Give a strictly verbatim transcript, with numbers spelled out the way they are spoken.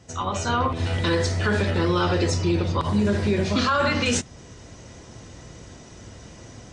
Also, and it's perfect. I love it. It's beautiful. You look beautiful. How did these